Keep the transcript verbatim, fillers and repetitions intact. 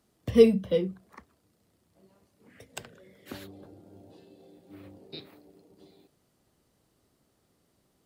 Poo-poo.